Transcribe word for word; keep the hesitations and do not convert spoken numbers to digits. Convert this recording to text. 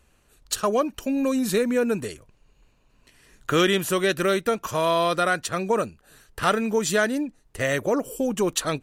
차원 통로인 셈이었는데요. 그림 속에 들어있던 커다란 창고는 다른 곳이 아닌 대궐 호조 창고